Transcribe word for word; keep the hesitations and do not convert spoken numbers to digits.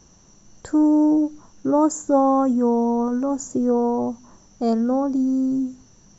to Rosario, Rocio, and Rollie.